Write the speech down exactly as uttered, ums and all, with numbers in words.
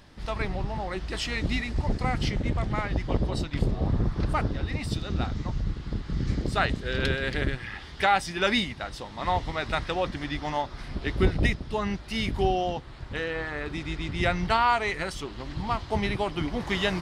avremo l'onore e il piacere di rincontrarci e di parlare di qualcosa di buono. Infatti all'inizio dell'anno, sai, eh, casi della vita, insomma, no? Come tante volte mi dicono, è quel detto antico eh, di, di, di andare, adesso ma non mi ricordo più, comunque gli